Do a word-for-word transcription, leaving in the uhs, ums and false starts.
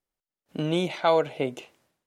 Ní hamhairfidh.